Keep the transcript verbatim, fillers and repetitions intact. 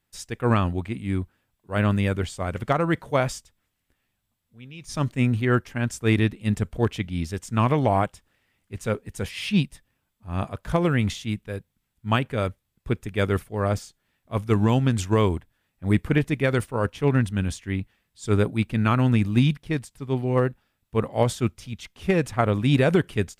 Stick around. We'll get you right on the other side. I've got a request. We need something here translated into Portuguese. It's not a lot. It's a, it's a sheet, uh, a coloring sheet that Micah put together for us of the Romans Road. And we put it together for our children's ministry so that we can not only lead kids to the Lord, but also teach kids how to lead other kids